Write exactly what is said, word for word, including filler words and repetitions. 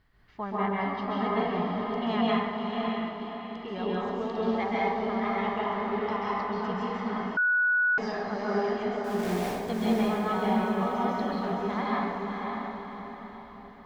Format control again. And fields will be set for twenty-two.